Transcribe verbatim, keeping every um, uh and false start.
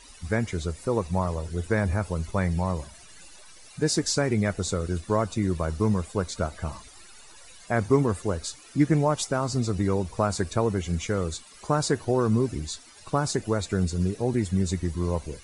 Adventures of Philip Marlowe with Van Heflin playing Marlowe. This exciting episode is brought to you by Boomer Flix dot com. At Boomer Flix, you can watch thousands of the old classic television shows, classic horror movies, classic westerns and the oldies music you grew up with.